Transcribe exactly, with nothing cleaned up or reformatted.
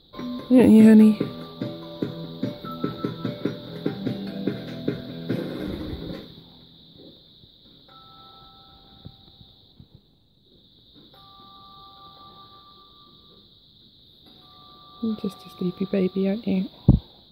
Look at you, honey. You're just a sleepy baby, aren't you?